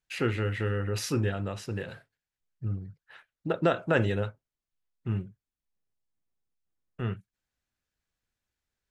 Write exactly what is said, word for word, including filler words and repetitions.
是是是是四年的四年。嗯，那那那你呢？嗯嗯